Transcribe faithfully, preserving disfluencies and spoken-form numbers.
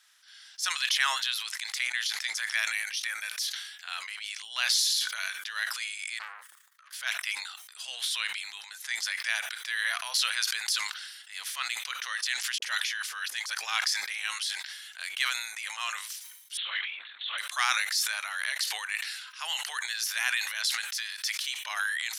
some of the challenges with containers and things like that, and I understand that's uh, maybe less uh, directly affecting whole soybean movement, things like that, but there also has been some you know, funding put towards infrastructure for things like locks and dams, and uh, given the amount of soybeans and soy products that are exported, how important is that investment to, to keep our